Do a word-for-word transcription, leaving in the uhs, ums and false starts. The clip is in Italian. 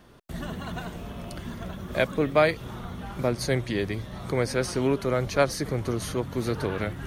Appleby balzò in piedi, come se avesse voluto lanciarsi contro il suo accusatore.